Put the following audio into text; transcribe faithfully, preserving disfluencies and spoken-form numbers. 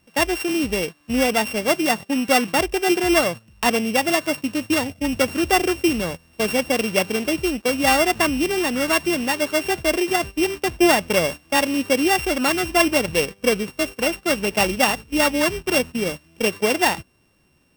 Estados Unidos, Nueva Segovia junto al Parque del Reloj, Avenida de la Constitución junto a Frutas Rufino, José Zorrilla treinta y cinco y ahora también en la nueva tienda de José Zorrilla ciento cuatro. Carnicerías Hermanos Valverde, productos frescos de calidad y a buen precio. Recuerda,